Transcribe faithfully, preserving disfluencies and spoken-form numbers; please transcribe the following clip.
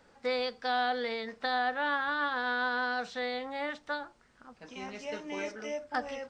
Te calentarás en esta... Aquí en este pueblo.